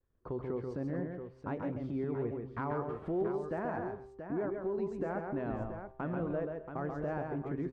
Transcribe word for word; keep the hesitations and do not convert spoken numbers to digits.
Cultural Center. I am here with our full staff. We are fully staffed now. I'm going to let our staff introduce